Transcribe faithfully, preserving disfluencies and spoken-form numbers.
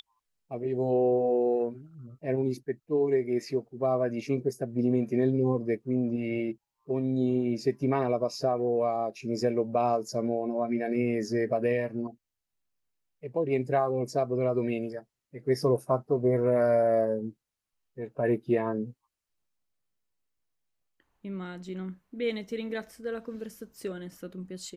Avevo, ero un ispettore che si occupava di cinque stabilimenti nel nord e quindi ogni settimana la passavo a Cinisello Balsamo, Nuova Milanese, Paderno e poi rientravo il sabato e la domenica e questo l'ho fatto per, eh, per parecchi anni. Immagino. Bene, ti ringrazio della conversazione, è stato un piacere.